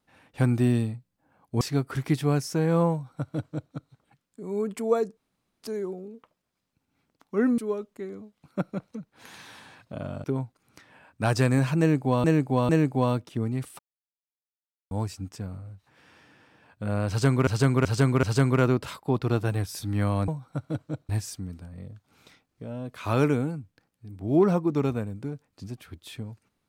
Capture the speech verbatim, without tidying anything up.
현디, 옷이가 그렇게 좋았어요? 오, 좋았어요. 얼마나 좋았게요. 아, 또 낮에는 하늘과 하늘과 하늘과 기온이 어 진짜 아, 자전거라 자전거라 자전거라 자전거라도 타고 돌아다녔으면 했습니다. 예. 아, 가을은 뭘 하고 돌아다녀도 진짜 좋죠.